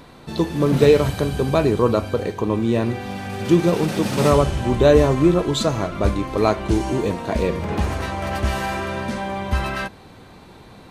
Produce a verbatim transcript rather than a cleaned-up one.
untuk menggairahkan kembali roda perekonomian, juga untuk merawat budaya wirausaha bagi pelaku U M K M.